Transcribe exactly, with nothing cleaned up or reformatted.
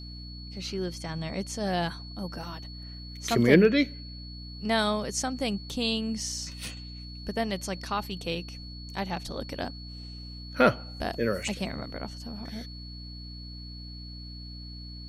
because she lives down there. It's a, oh God. Something, Community? No, it's something King's, but then it's like coffee cake. I'd have to look it up. Huh, but interesting. I can't remember it off the top of my head.